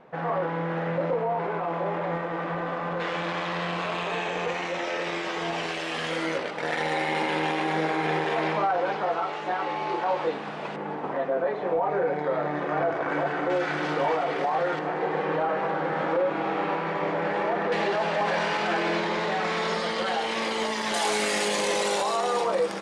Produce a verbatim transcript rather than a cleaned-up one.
And uh, they should wonder if uh, that's good, all that water, you got good. You don't want it.